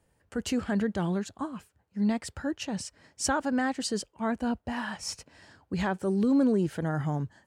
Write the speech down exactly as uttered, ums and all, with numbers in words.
for two hundred dollars off your next purchase. Saava mattresses are the best. We have the Lumen Leaf in our home,